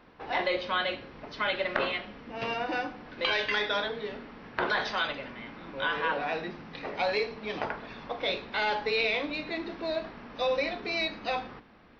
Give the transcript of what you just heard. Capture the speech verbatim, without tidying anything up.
and they're trying to trying to get a man. Uh-huh. Like my daughter here. I'm not trying to get a man. Well, I have. At least, at least, you know. Okay, at the end, you're going to put a little bit of